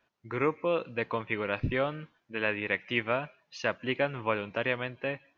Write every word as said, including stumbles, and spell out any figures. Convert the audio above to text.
Grupo de configuración de la directiva se aplican voluntariamente